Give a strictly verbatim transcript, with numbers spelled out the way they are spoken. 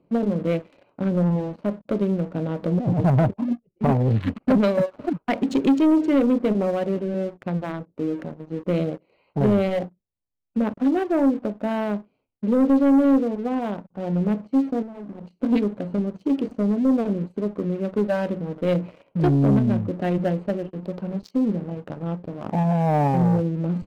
なので、あのさっとでいいのかなと思うんですけど、あのあ一一日で見て回れるかなっていう感じで、で、まあ、アマゾンとかリオデジャネイロはあの街その街というかその地域そのものにすごく魅力があるので、ちょっと長く滞在されると楽しいんじゃないかなとは思います。